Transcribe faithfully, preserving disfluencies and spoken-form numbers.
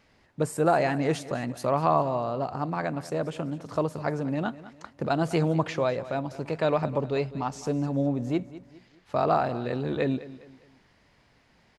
بس لا يعني قشطه يعني بصراحه. لا اهم حاجه النفسيه يا باشا، ان انت تخلص الحجز من هنا تبقى ناسي همومك شويه، فاهم؟ اصل كده كده الواحد برضو ايه مع السن همومه بتزيد. فلا ال ال ال ال